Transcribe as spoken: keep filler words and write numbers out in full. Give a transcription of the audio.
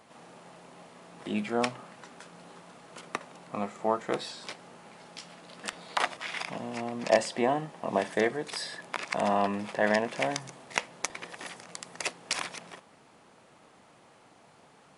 Beedrill, another Fortress, um, Espeon, one of my favorites, um, Tyranitar,